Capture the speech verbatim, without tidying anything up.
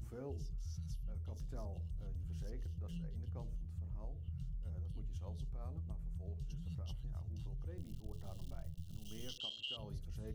hoeveel uh, kapitaal uh, je verzekert, dat is de ene kant van het verhaal. Uh, dat moet je zelf bepalen, maar vervolgens is de vraag van ja, hoeveel premie hoort daar dan bij? En hoe meer kapitaal je verzekert,